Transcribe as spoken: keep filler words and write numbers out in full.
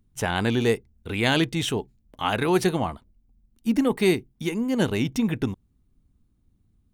ചാനലിലെ reality show അരോചകമാണ്. ഇതിനൊക്കെ എങ്ങനെ റേറ്റിംഗ് കിട്ടുന്നു?